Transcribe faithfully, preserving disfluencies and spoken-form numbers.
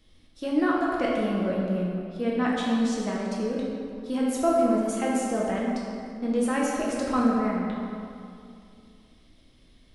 He had not looked at the Anglo-Indian, he had not changed his attitude, he had spoken with his head still bent, and his eyes fixed upon the ground.